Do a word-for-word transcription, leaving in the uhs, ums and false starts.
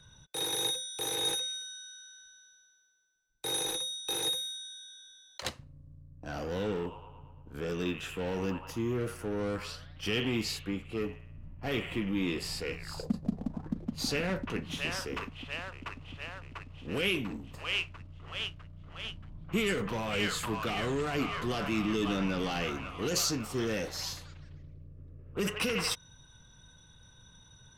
Hello, Village Volunteer Force. Jimmy speaking. How can we assist? Serpent, she said. Wind. Here, boys, we've got a right bloody loon on the line. Listen to this. With kids